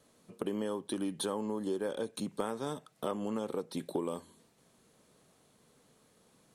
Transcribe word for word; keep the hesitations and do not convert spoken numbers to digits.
Primer utilitzar una ullera equipada amb una retícula.